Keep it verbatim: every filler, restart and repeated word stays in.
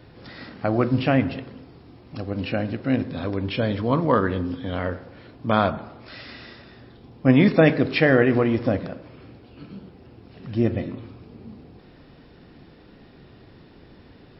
I wouldn't change it. I wouldn't change it for anything. I wouldn't change one word in, in our Bible. When you think of charity, what do you think of? Giving.